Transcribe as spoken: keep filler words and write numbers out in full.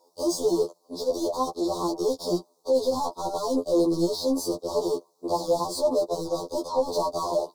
इसलिए यदि आप यहाँ देखें तो यह अमाइन एलिमिनेशन से पहले गैर राशों में परिवर्तित हो जाता है।